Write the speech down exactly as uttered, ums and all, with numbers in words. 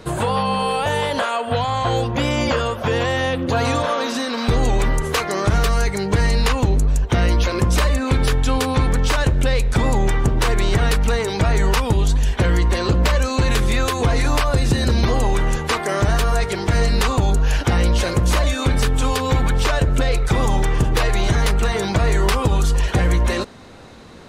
For and I won't be a victim. Why you always in the mood? Fuck around like I'm brand new. I ain't tryna tell you what to do, but try to play cool. Baby, I ain't playing by your rules. Everything look better with a view. Why you always in the mood? Fuck around like I'm brand new. I ain't tryna tell you what to do, but try to play cool. Baby, I ain't playing by your rules. Everything